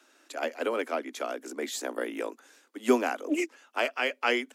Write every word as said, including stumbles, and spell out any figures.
I, I don't want to call you child because it makes you sound very young, but young adults. I, I, I,